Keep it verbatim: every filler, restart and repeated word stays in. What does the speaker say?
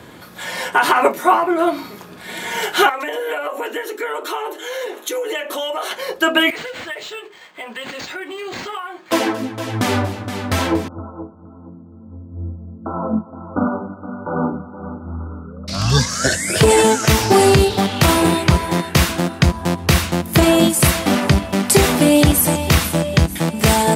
I have a problem. I'm in love with this girl called Julia Kova, the big sensation, and this is her new song. Here we are, face to face.